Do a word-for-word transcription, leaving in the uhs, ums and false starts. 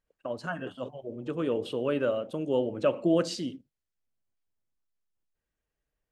炒菜的时候，我们就会有所谓的中国我们叫锅气。